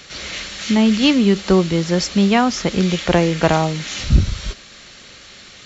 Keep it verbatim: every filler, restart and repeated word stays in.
найди в ютубе засмеялся или проиграл